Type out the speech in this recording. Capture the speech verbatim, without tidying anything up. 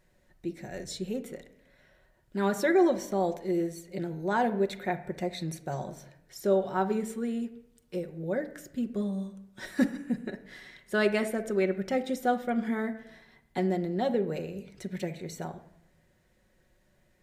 because she hates it. Now, a circle of salt is in a lot of witchcraft protection spells, so obviously it works, people. So I guess that's a way to protect yourself from her, and then another way to protect yourself